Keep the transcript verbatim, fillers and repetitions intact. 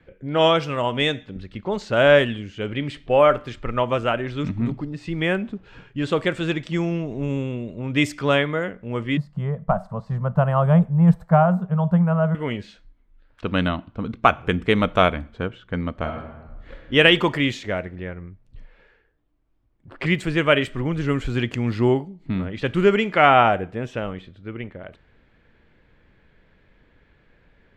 Nós, normalmente, temos aqui conselhos, abrimos portas para novas áreas do, uhum. do conhecimento, e eu só quero fazer aqui um, um, um disclaimer, um aviso, que é, pá, se vocês matarem alguém, neste caso, eu não tenho nada a ver com isso. Também não. Também, pá, depende de quem matarem, percebes? Quem matarem. E era aí que eu queria chegar, Guilherme. Queria-te fazer várias perguntas, vamos fazer aqui um jogo. Hum. Não é? Isto é tudo a brincar, atenção, isto é tudo a brincar.